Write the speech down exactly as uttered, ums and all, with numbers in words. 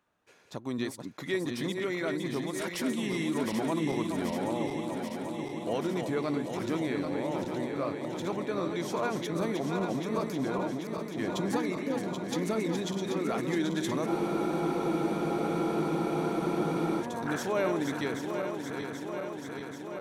자꾸 이제 그게 이제 중이병이라는 게 결국 사춘기로 넘어가는 거거든요. 어른이 되어가는 과정이에요. 그러니까 제가 볼 때는 우리 수아양 증상이 없는 없는 것 같은데요. 예, 증상이 증상이 있는 친구들은 라디오 이런데 전화로. 근데 수아양은 이렇게.